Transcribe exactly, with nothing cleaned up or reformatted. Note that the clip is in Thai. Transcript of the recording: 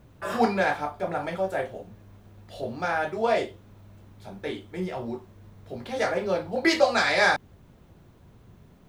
คุณนะครับกำลังไม่เข้าใจผมผมมาด้วยสันติไม่มีอาวุธผมแค่อยากได้เงินผมผิดตรงไหนอ่ะ